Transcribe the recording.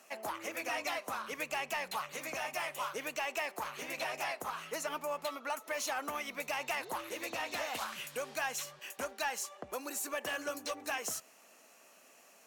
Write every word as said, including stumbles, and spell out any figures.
Hippie guy guy qua, hippie guy guy qua, hippie guy guy qua, hippie guy guy qua, hippie guy guy qua. Is I'm up on my blood pressure, no hippie guy guy qua, hippie guy guy qua. Dope guys, dope guys, when we see better lum dope guys.